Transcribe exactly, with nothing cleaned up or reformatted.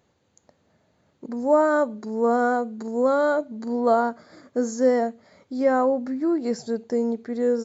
бла бла бла бла the я убью если ты не перестанешь